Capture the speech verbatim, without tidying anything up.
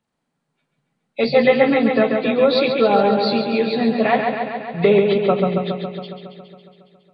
Es el elemento activo situado en sitio central de equipamiento.